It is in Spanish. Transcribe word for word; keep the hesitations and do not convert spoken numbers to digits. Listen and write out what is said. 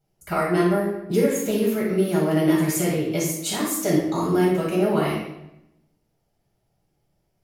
Card member, your favorite meal in another city is just an online booking away.